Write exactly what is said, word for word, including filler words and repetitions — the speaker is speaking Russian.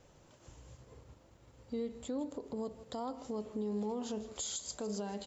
youtube вот так вот не может сказать